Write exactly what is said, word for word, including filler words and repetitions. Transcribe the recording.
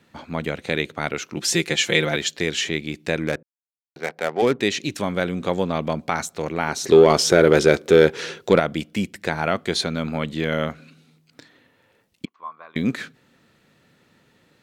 a Magyar Kerékpáros Klub Székesfehérvár és térségi terület volt, és itt van velünk a vonalban Pásztor László, a szervezet korábbi titkára. Köszönöm, hogy itt van velünk.